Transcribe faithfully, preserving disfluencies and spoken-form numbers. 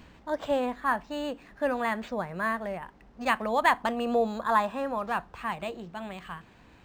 โอเคค่ะพี่คือโรงแรมสวยมากเลยอะอยากรู้ว่าแบบมันมีมุมอะไรให้มดแบบถ่ายได้อีกบ้างไหมคะ